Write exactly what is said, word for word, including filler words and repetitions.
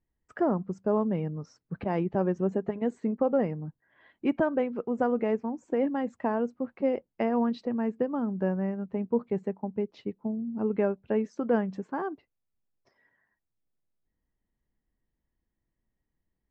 campos, pelo menos, porque aí talvez você tenha sim problema. E também v- os aluguéis vão ser mais caros porque é onde tem mais demanda, né? Não tem por que você competir com aluguel para estudante, sabe?